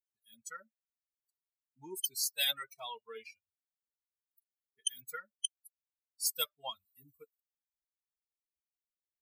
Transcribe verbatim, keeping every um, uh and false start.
Enter. Move to standard calibration. Hit enter. Step one, input